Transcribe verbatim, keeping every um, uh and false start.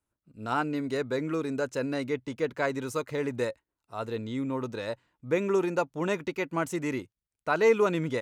ನಾನ್ ನಿಮ್ಗೆ ಬೆಂಗ್ಳೂರಿಂದ ಚೆನ್ನೈಗೆ ಟಿಕೆಟ್ ಕಾಯ್ದಿರಿಸೋಕ್ ಹೇಳಿದ್ದೆ, ಆದ್ರೆ ನೀವ್ ನೋಡುದ್ರೆ ಬೆಂಗ್ಳೂರಿಂದ ಪುಣೆಗ್ ಟಿಕೆಟ್ ಮಾಡ್ಸಿದೀರಿ! ತಲೆ ಇಲ್ವಾ ನಿಮ್ಗೆ?